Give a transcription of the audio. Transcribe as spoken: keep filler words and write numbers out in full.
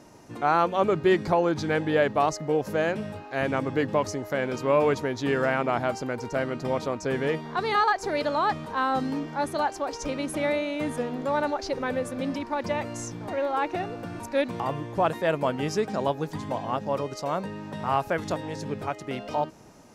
Um, I'm a big college and N B A basketball fan, and I'm a big boxing fan as well, which means year round I have some entertainment to watch on T V. I mean, I like to read a lot. Um, I also like to watch T V series, and the one I'm watching at the moment is the Mindy Project. I really like it. It's good. I'm quite a fan of my music. I love listening to my iPod all the time. Uh, favourite type of music would have to be pop,